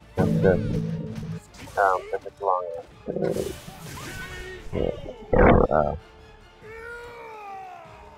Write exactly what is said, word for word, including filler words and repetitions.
That's good. Um, if it's long enough. Yeah, or, uh,